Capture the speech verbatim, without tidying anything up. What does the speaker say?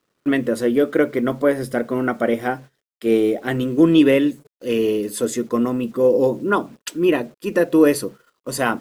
O sea, yo creo que no puedes estar con una pareja que a ningún nivel eh, socioeconómico o no, mira, quita tú eso. O sea,